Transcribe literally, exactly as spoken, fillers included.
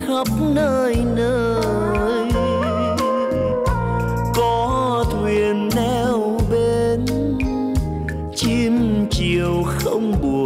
khắp nơi nơi, có thuyền neo bên, chim chiều không buồn.